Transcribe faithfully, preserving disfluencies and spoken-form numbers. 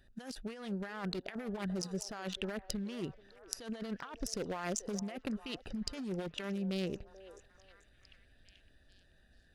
Thus wheeling round did every one his visage direct to me, so that in opposite wise his neck and feet continual journey made.